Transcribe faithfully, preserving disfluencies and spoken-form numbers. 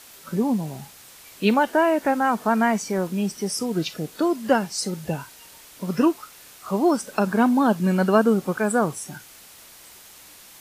Клюнула. И мотает она Афанасия вместе с удочкой туда-сюда. Вдруг хвост огромадный над водой показался.